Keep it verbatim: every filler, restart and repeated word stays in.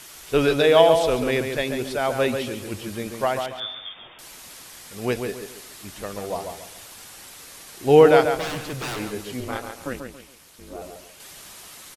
so that they also may obtain the salvation which is in Christ, and with it eternal life. Lord, I thank you today that you might preach.